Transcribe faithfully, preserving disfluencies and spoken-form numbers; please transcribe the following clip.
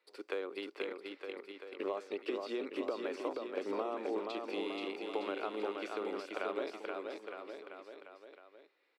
Vlastne keď jem iba mäso, tak mám určitý pomer aminokyselín v strave.